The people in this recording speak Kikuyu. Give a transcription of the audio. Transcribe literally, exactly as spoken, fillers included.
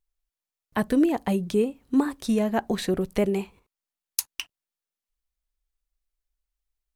Atumia aingĩ makiaga ũcũrũ tene